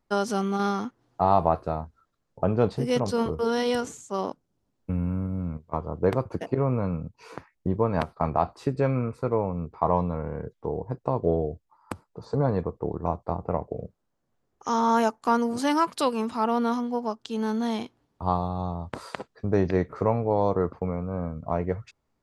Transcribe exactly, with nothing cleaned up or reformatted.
여자잖아. 아, 맞아. 완전 그게 좀 친트럼프. 의외였어. 음, 맞아. 내가 듣기로는 이번에 약간 나치즘스러운 발언을 또 했다고 또 수면 위로 또 올라왔다 하더라고. 아, 약간 우생학적인 발언을 한 것 같기는 해. 아, 근데 이제 그런 거를 보면은, 아, 이게